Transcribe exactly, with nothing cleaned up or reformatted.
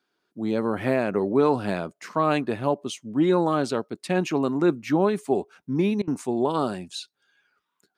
we ever had or will have, trying to help us realize our potential and live joyful, meaningful lives.